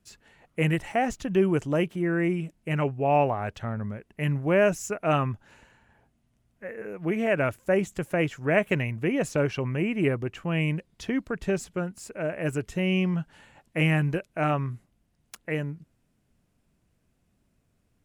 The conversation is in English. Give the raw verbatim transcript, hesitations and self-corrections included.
and it has to do with Lake Erie and a walleye tournament. And Wes, um, we had a face-to-face reckoning via social media between two participants uh, as a team, and um, and